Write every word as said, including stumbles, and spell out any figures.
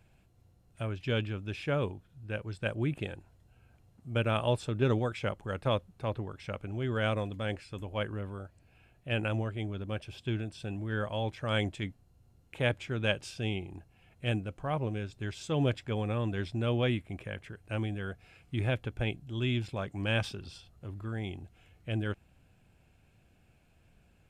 I was judge of the show that was that weekend. But I also did a workshop where I taught, taught the workshop, and we were out on the banks of the White River, and I'm working with a bunch of students, and we're all trying to capture that scene. And the problem is there's so much going on, there's no way you can capture it. I mean, there you have to paint leaves like masses of green, and there